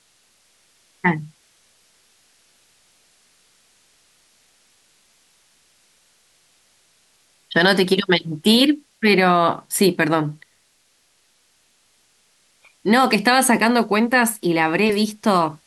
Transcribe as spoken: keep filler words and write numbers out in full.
Ah, yo no te quiero mentir, pero sí, perdón. No, que estaba sacando cuentas y la habré visto